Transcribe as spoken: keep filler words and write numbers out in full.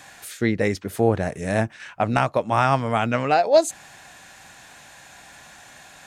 three days before that, yeah, I've now got my arm around them. I'm like, what's